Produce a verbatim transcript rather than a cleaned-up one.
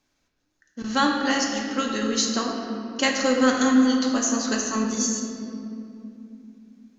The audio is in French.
vingt place du Clos de Rustand, quatre-vingt-un mille trois cent soixante-dix